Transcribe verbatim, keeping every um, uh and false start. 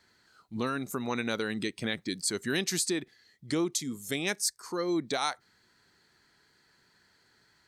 learn from one another and get connected. So if you're interested, go to vance crowe dot com.